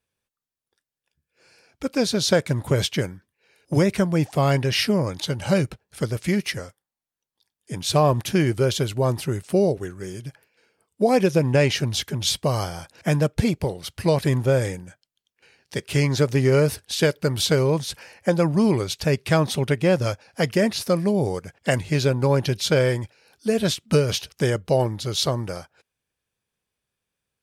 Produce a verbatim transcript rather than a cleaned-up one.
But there's a second question. Where can we find assurance and hope for the future? In Psalm two, verses one through four, we read, "Why do the nations conspire, and the peoples plot in vain? The kings of the earth set themselves, and the rulers take counsel together against the Lord and his anointed, saying, Let us burst their bonds asunder."